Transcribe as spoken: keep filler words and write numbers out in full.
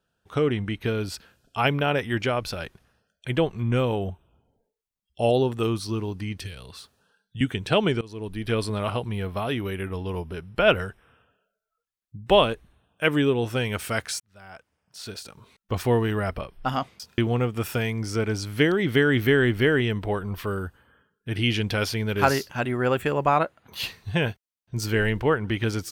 coding because I'm not at your job site. I don't know all of those little details. You can tell me those little details and that'll help me evaluate it a little bit better. But every little thing affects that system. Before we wrap up, uh-huh. one of the things that is very, very, very, very important for adhesion testing that is... How do you, how do you really feel about it? It's very important because it's